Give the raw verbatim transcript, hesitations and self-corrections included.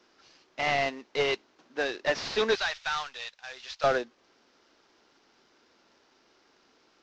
and it the as soon as I found it, I just started